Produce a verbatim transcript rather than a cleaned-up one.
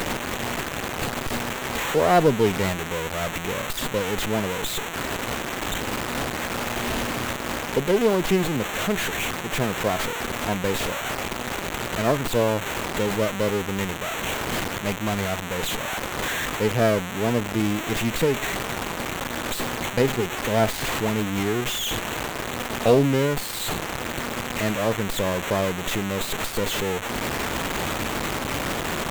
Probably Vanderbilt, if I had to guess, but it's one of those. But they're the only teams in the country that turn a profit on baseball. And Arkansas does that better than anybody. Make money off of baseball. They've had one of the, if you take basically the last twenty years, Ole Miss and Arkansas are probably the two most successful